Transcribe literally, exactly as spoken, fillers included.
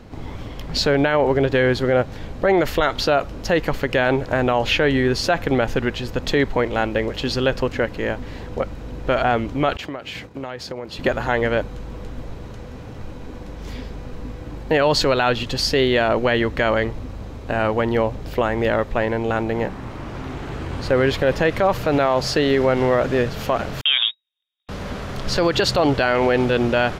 So now what we're going to do is we're going to bring the flaps up, take off again, and I'll show you the second method, which is the two-point landing, which is a little trickier, but um, much, much nicer once you get the hang of it. It also allows you to see uh, where you're going uh, when you're flying the aeroplane and landing it. So we're just going to take off, and I'll see you when we're at the fire. So we're just on downwind, and uh,